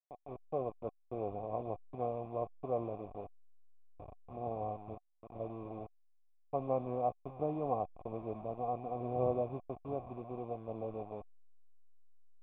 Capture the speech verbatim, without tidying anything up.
Vaffuranları quando a febbraio marzo mi sembra, hanno hanno la stessa bile pure quando all'aeroporto.